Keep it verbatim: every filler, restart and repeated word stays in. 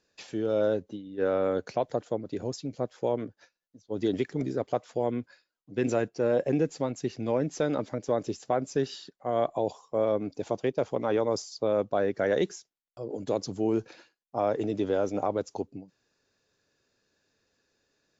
für die äh, Cloud-Plattform und die Hosting-Plattform, die Entwicklung dieser Plattform. Und bin seit äh, Ende zwanzig neunzehn, Anfang zwanzig zwanzig äh, auch ähm, der Vertreter von IONOS äh, bei Gaia X äh, und dort sowohl äh, in den diversen Arbeitsgruppen